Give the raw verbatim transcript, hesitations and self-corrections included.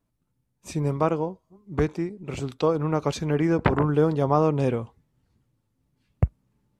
Sin embargo, Beatty resultó en una ocasión herido por un león llamado Nero.